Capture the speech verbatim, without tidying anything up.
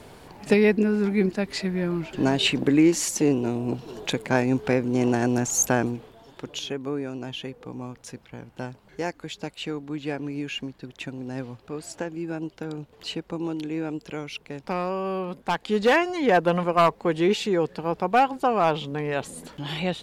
To jedno z drugim tak się wiąże. Nasi bliscy no, czekają pewnie na nas tam, potrzebują naszej pomocy, prawda? Jakoś tak się obudziłam i już mi tu ciągnęło. Postawiłam to, się pomodliłam troszkę. To taki dzień, jeden w roku, dziś, jutro, to bardzo ważny jest. Jest